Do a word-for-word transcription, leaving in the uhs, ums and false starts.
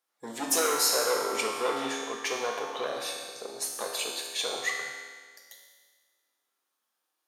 Widzę, Saro, że wodzisz oczyma po klasie, zamiast patrzeć w książkę.